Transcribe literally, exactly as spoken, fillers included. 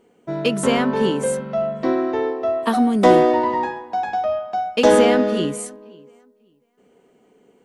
Exam piece. Harmonie. Exam piece.